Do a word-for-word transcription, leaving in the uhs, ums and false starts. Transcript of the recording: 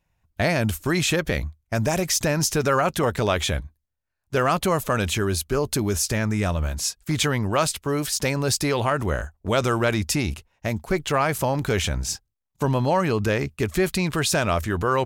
And free shipping, and that extends to their outdoor collection. Their outdoor furniture is built to withstand the elements, featuring rust-proof stainless steel hardware, weather-ready teak, and quick-dry foam cushions. For Memorial Day, get fifteen percent off your Burrow